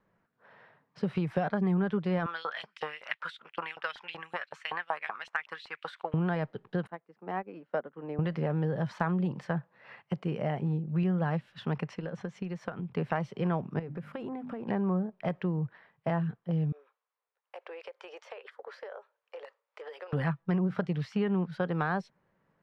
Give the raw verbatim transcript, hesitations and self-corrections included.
Sofie, før der nævner du det her med, at, at på, du nævnte også lige nu her, da Sanne var i gang med at snakke, det du siger på skolen, og jeg blev faktisk mærke i, før da du nævnte det her med at sammenligne sig, at det er i real life, hvis man kan tillade sig at sige det sådan. Det er faktisk enormt befriende på en eller anden måde, at du er, øh, at du ikke er digitalt fokuseret, eller det ved jeg ikke, om du er, men ud fra det, du siger nu, så er det meget